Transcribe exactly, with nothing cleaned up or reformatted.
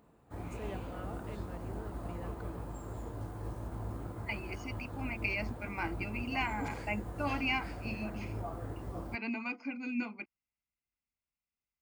Se llamaba el marido de Frida Kahlo. Ay, ese tipo me caía súper mal. Yo vi la, la historia y... pero no me acuerdo el nombre.